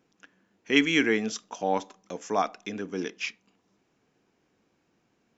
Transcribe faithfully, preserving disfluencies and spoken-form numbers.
heavy rains caused a flood in the village